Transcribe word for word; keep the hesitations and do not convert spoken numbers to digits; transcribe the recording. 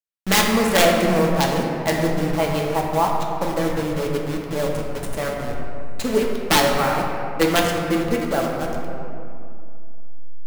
Mademoiselle de Montpellier and the companion had watched from their window the details of the ceremony, to which, by and by, they must have been pretty well accustomed.